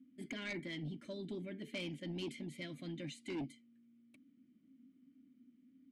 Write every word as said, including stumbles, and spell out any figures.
his garden, he called over the fence and made himself understood.